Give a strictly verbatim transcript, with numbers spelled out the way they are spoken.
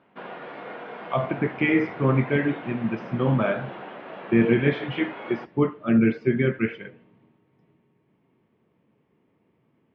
After the case chronicled in "The Snowman", their relationship is put under severe pressure.